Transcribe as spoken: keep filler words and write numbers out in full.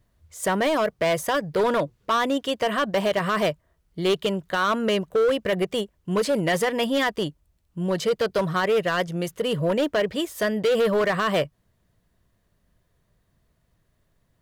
समय और पैसा दोनों पानी की तरह बह रहा है, लेकिन काम में कोई प्रगति मुझे नजर नहीं आती। मुझे तो तुम्हारे राजमिस्त्री होने पर भी संदेह हो रहा है।